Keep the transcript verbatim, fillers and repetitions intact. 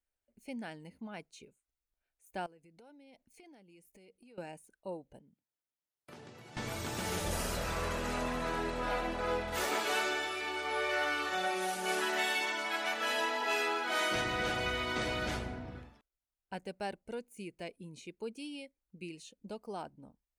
фінальних матчів. Стали відомі фіналісти ю ес Open. А тепер про ці та інші події більш докладно.